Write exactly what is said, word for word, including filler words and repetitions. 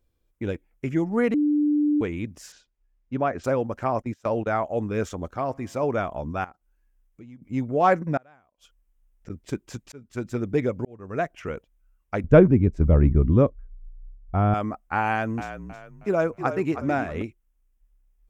You know, if you're really weeds, you might say, oh, McCarthy sold out on this or McCarthy sold out on that. But you, you widen that out to, to, to, to, to the bigger, broader electorate. I don't think it's a very good look. Um, and, and, and, you know, I think it I may,